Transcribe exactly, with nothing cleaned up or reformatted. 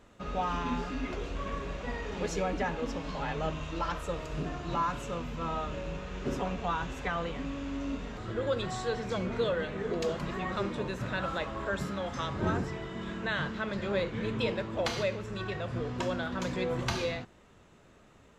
花，我喜欢加很多葱花。I love lots of lots of um, 葱花 scallion。如果你吃的是这种个人锅 ，if you come to this kind of like personal hot pot， 那他们就会你点的口味或是你点的火锅呢，他们就会直接